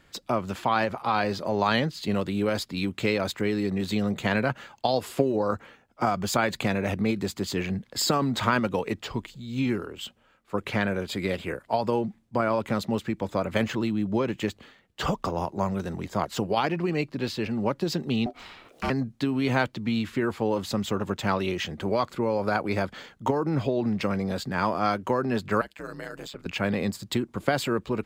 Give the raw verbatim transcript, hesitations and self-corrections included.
of the Five Eyes Alliance, you know, the U S, the U K, Australia, New Zealand, Canada, all four, uh, besides Canada, had made this decision some time ago. It took years for Canada to get here. Although, by all accounts, most people thought eventually we would. It just took a lot longer than we thought. So why did we make the decision? What does it mean? And do we have to be fearful of some sort of retaliation? To walk through all of that, we have Gordon Holden joining us now. Uh, Gordon is Director Emeritus of the China Institute, Professor of Political